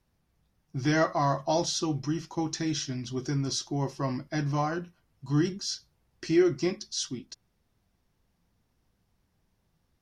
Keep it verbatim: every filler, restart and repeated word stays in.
There are also brief quotations within the score from Edvard Grieg's Peer Gynt Suite.